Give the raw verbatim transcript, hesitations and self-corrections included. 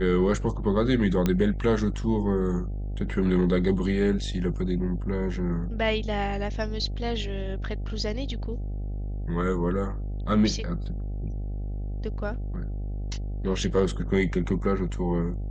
Euh, ouais, je pense qu'on peut regarder, mais il doit y avoir des belles plages autour. euh, Peut-être tu peux me demander à Gabriel s'il a pas des noms de plages. euh. Bah, il a la fameuse plage euh, près de Plouzané, du coup. Ouais, voilà. Ah, mais. C'est Attends, de quoi? ouais. Non, je sais pas, parce que je connais quelques plages autour. euh,